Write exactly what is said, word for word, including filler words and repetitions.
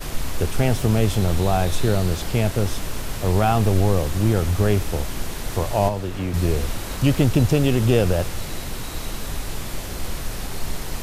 the transformation of lives here on this campus, around the world. We are grateful for all that you do. You can continue to give at